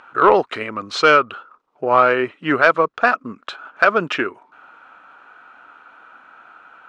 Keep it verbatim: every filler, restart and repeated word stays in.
Girl came and said, "Why, you have a patent, haven't you?"